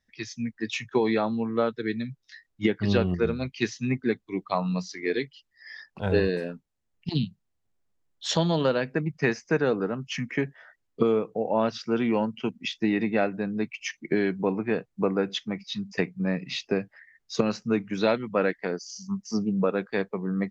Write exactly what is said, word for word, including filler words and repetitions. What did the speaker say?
Kesinlikle, çünkü o yağmurlarda benim Hmm, yakacaklarımın kesinlikle kuru kalması gerek. evet. Ee, Son olarak da bir testere alırım. Çünkü e, o ağaçları yontup işte yeri geldiğinde küçük e, balık balığa çıkmak için tekne, işte sonrasında güzel bir baraka, sızıntısız bir baraka yapabilmek